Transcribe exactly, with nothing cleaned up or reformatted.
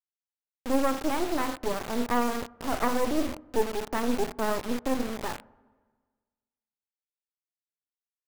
We were planned last year and uh, had already been designed before Mister Lee died.